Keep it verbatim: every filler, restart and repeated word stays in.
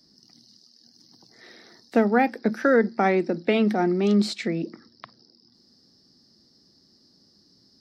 The wreck occurred by the bank on Main Street.